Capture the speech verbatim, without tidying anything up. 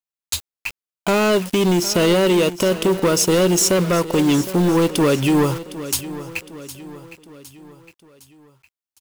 Ardhi ni sayari ya tatu kwa sayari saba kwenye mfumo wetu wa jua.